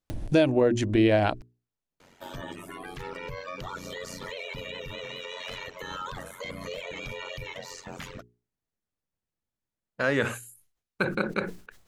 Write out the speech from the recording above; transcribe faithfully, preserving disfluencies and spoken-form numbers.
Then where'd you be at? ايوه